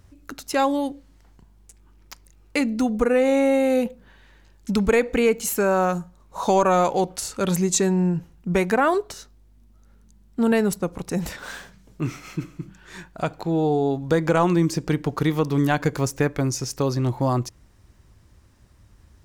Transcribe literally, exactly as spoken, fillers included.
като цяло е добре добре приети са хора от различен бекграунд, но не на сто процента. Ако бекграунда им се припокрива до някаква степен с този на холандци.